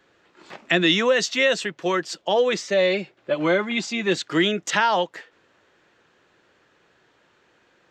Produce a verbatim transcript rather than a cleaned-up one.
And the U S G S reports always say that wherever you see this green talc,